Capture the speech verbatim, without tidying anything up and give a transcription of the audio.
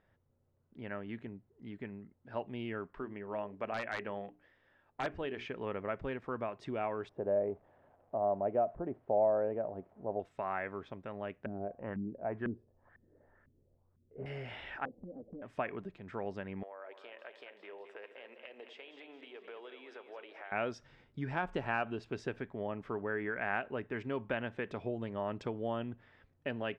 you know, you can you can help me or prove me wrong, but I, I don't. I played a shitload of it. I played it for about two hours today. Um, I got pretty far. I got like level five or something like that, and I just eh, I, can't, I can't fight with the controls anymore. I can't I can't deal with it. And and the changing the abilities of what he has, you have to have the specific one for where you're at. Like, there's no benefit to holding on to one and like